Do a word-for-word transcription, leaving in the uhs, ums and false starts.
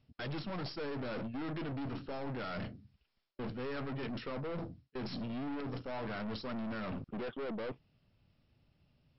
I just want to say that you're going to be the fall guy. If they ever get in trouble, it's you or the fall guy. I'm just letting you know. Guess what, bud?